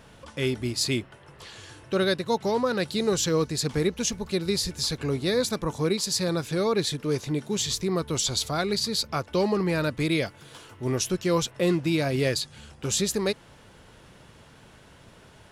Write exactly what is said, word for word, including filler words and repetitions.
έι μπι σι. Το Εργατικό Κόμμα ανακοίνωσε ότι σε περίπτωση που κερδίσει τις εκλογές θα προχωρήσει σε αναθεώρηση του Εθνικού Συστήματος Ασφάλισης Ατόμων με Αναπηρία, γνωστού και ως εν ντι άι ες. Το σύστημα